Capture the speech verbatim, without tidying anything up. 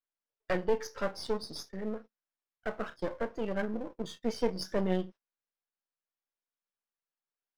Haldex Traction Systems appartient intégralement aux spécialistes américains.